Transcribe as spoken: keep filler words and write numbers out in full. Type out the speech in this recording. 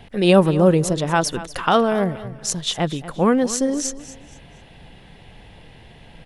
And the overloading such a house with color and such heavy cornices.